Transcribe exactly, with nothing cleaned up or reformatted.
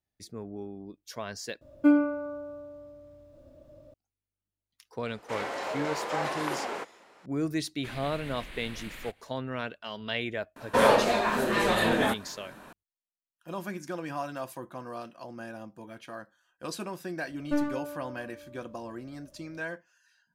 will try and set quote-unquote pure sprinters. Will this be hard enough, Benji, for Conrad Almeida potentially? I don't think so. I don't think it's going to be hard enough for Conrad Almeida and Pogačar. I also don't think that you need to go for Almeida if you've got a Ballerini in the team there.